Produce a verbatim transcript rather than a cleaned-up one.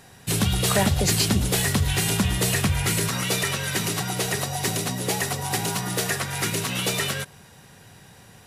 Crack is cheap.